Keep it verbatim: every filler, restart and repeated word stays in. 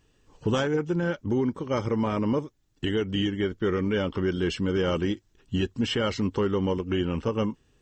Hudaýberdine bugünkü gahrymanymyz eger diýir gezip ýörende ýaňky birleşmede ýaly yetmiş ýaşyny toýlamaly gynansa hem